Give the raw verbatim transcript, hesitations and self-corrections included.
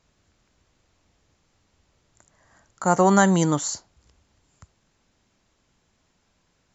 корона минус